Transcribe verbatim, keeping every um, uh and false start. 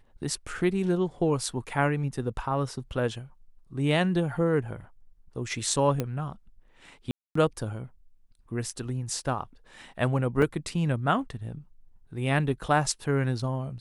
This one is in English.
This pretty little horse will carry me to the palace of pleasure." Leander heard her, though she saw him not. He rode up to her. Gris-de-line stopped, and when Abricotina mounted him, Leander clasped her in his arms.